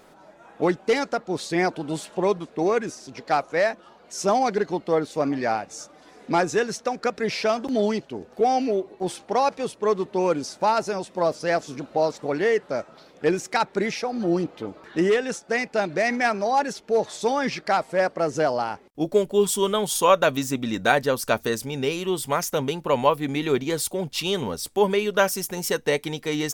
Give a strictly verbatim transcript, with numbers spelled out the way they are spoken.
oitenta por cento dos produtores de café são agricultores familiares, mas eles estão caprichando muito. Como os próprios produtores fazem os processos de pós-colheita, eles capricham muito. E eles têm também menores porções de café para zelar. O concurso não só dá visibilidade aos cafés mineiros, mas também promove melhorias contínuas por meio da assistência técnica e